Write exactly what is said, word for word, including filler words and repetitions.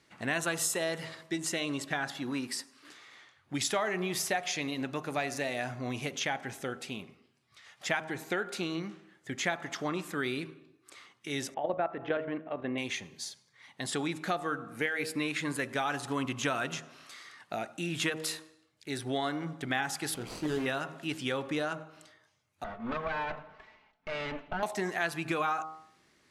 And as I said, been saying these past few weeks, we start a new section in the book of Isaiah when we hit chapter thirteen. Chapter thirteen through chapter twenty-three is all about the judgment of the nations. And so we've covered various nations that God is going to judge. Uh, Egypt is one, Damascus or Syria, Ethiopia, uh, Moab. And often as we go out